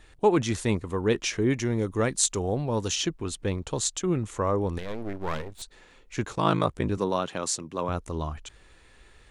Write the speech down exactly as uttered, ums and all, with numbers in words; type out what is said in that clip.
What would you think of a wretch who, during a great storm, while the ship was being tossed to and fro on the angry waves, should climb up into the lighthouse and blow out the light?